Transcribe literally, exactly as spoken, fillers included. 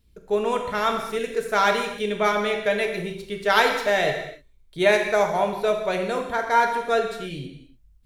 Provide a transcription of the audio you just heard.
कोनो ठाम सिल्क साड़ी किनबामे कनेक हिचकिचाइ छै, किएक तऽ हमसभ पहिनहुँ ठका चुकल छी।